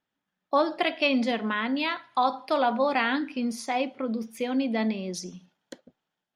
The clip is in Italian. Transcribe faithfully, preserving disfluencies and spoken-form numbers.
Oltre che in Germania, Otto lavora anche in sei produzioni danesi.